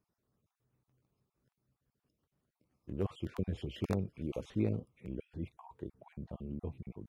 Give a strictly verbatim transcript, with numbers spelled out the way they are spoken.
Los sifones se oxidan y vacían en los discos que cuentan los minutos.